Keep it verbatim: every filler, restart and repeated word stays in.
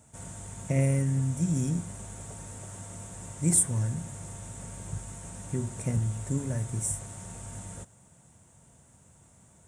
and the this one you can do like this.